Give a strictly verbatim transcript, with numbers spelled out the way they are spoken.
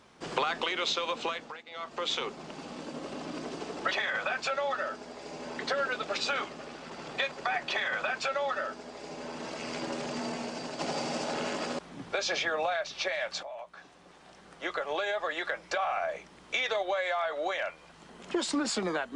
Black leader, Silver flight breaking off pursuit. Right here, that's an order. Return to the pursuit. Get back here, that's an order. This is your last chance, Hawk. You can live or you can die. Either way, I win. Just listen to that